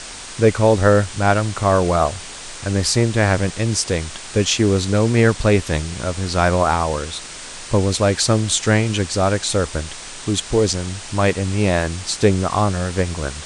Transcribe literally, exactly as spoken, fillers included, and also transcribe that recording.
They called her Madame Carwell, and they seemed to have an instinct that she was no mere plaything of his idle hours, but was like some strange exotic serpent whose poison might in the end sting the honor of England.